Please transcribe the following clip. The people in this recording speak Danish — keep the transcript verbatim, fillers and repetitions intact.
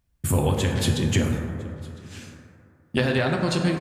I forhold til, til det, John. Jeg havde de andre på tapet.